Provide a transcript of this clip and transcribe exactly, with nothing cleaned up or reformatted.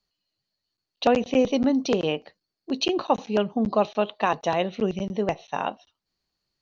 Doedd e ddim yn deg, wyt ti'n cofio nhw'n gorfod gadael flwyddyn ddiwethaf?